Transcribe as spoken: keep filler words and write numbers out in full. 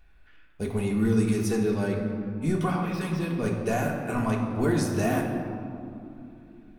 Like when he really gets into like, you probably think that like that, and I'm like, where's that?